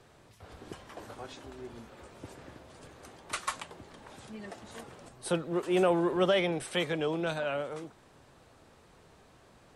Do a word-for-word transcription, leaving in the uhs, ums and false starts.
So, you know, rudaigen frica nuna